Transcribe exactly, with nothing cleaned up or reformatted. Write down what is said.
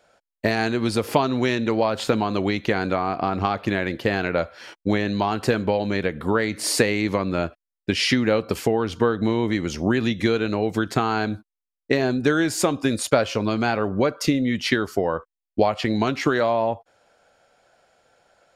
And it was a fun win to watch them on the weekend on, on Hockey Night in Canada when Montembeault made a great save on the, the shootout, the Forsberg move. He was really good in overtime. And there is something special, no matter what team you cheer for, watching Montreal